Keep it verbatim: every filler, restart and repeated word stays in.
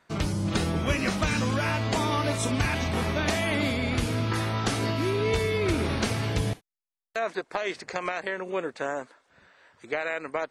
When you find the right one, it's a magical thing. Sometimes it pays to come out here in the wintertime. You got out in about